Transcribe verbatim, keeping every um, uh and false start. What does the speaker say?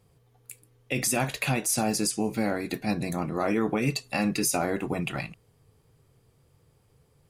Exact kite sizes will vary depending on rider weight and desired wind range.